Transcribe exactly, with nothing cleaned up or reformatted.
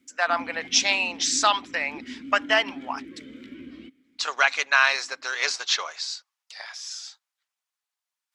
that I'm going to change something, but then what? To recognize that there is the choice. Yes.